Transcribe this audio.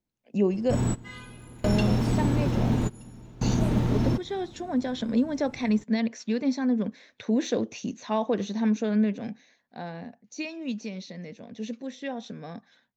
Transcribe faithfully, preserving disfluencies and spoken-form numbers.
有一个，呃，像那种我都不知道中文叫什么，英文叫 calisthenics，有点像那种徒手体操，或者是他们说的那种，呃，监狱健身那种，就是不需要什么，